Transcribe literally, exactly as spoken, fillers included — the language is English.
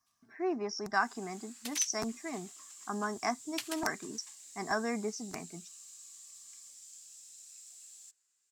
previously documented this same trend among ethnic minorities and other disadvantaged